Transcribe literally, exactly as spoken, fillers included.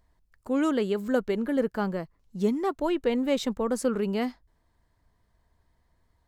குழுல எவ்ளோ பெண்கள் இருக்காங்க, என்ன போய் பெண் வேஷம் போட சொல்றீங்க?